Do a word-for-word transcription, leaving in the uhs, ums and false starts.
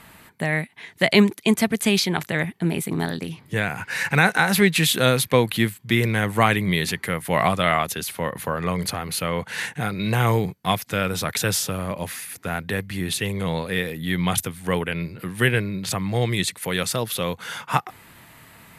their the im- interpretation of their amazing melody. Yeah, and as we just uh, spoke, you've been uh, writing music uh, for other artists for, for a long time. So uh, now, after the success uh, of that debut single, uh, you must have wrote and written some more music for yourself. So how,